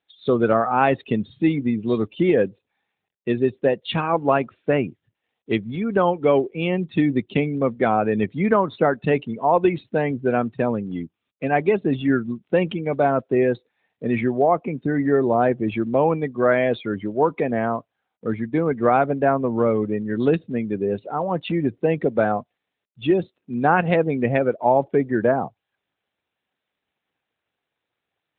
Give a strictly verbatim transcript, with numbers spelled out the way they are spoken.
so that our eyes can see these little kids, is it's that childlike faith. If you don't go into the kingdom of God, and if you don't start taking all these things that I'm telling you, and I guess as you're thinking about this, and as you're walking through your life, as you're mowing the grass, or as you're working out, or as you're doing driving down the road, and you're listening to this, I want you to think about just not having to have it all figured out.